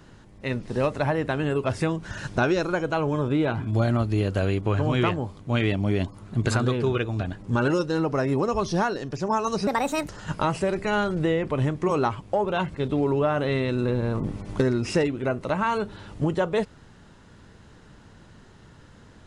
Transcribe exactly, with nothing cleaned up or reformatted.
entre otras áreas también educación. David Herrera, ¿qué tal? Buenos días. Buenos días, David. Pues muy bien, muy bien, muy bien. Empezando octubre con ganas. Me alegro de tenerlo por aquí. Bueno, concejal, empecemos hablando, ¿me parece?, acerca de, por ejemplo, las obras que tuvo lugar el, el S E I Gran Tarajal. Muchas veces